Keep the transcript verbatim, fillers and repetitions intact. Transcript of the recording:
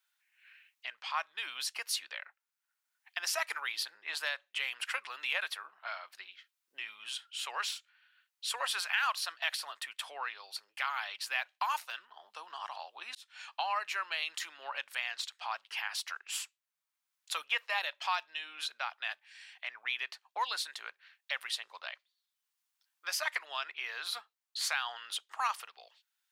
and Pod News gets you there. And the second reason is that James Cridland, the editor of the news source, sources out some excellent tutorials and guides that often, although not always, are germane to more advanced podcasters. So get that at pod news dot net and read it or listen to it every single day. The second one is Sounds Profitable.